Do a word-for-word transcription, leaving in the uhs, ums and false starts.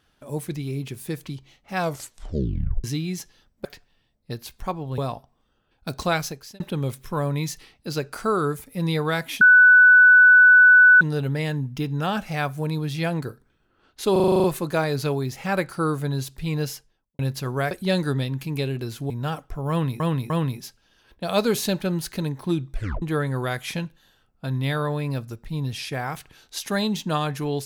over the age of fifty have disease, but it's probably well. A classic symptom of Peyronie's is a curve in the erection that a man did not have when he was younger. So if a guy has always had a curve in his penis when it's erect, younger men can get it as well, not Peyronie's. Now, other symptoms can include pain during erection, a narrowing of the penis shaft, strange nodules,